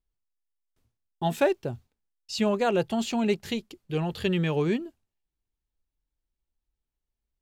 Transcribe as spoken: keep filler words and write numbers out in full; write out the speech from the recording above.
En fait, si on regarde la tension électrique de l'entrée numéro un,